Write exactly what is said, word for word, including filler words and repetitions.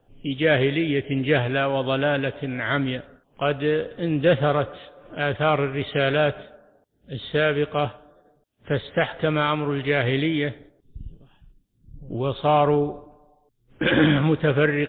في جاهلية جهلة وضلالة عمياء. قد اندثرت آثار الرسالات السابقة فاستحكم أمر الجاهلية وصاروا متفرقين